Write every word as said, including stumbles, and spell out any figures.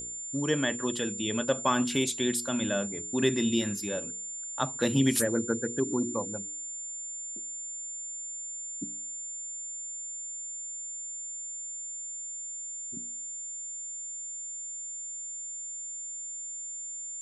पूरे मेट्रो चलती है, मतलब पांच छह स्टेट्स का मिला के पूरे दिल्ली एनसीआर में आप कहीं भी ट्रेवल कर सकते हो, कोई प्रॉब्लम।